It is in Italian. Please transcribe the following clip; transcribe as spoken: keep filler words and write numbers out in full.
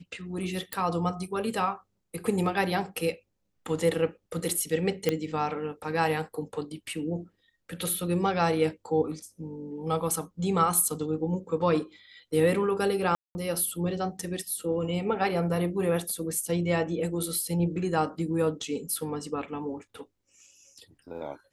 più ricercato, ma di qualità, e quindi magari anche poter, potersi permettere di far pagare anche un po' di più, piuttosto che magari, ecco, il- una cosa di massa dove comunque poi devi avere un locale grande, assumere tante persone, e magari andare pure verso questa idea di ecosostenibilità di cui oggi, insomma, si parla molto. Esatto.